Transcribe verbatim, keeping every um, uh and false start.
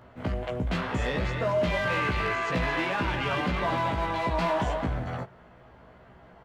Esto es el diario.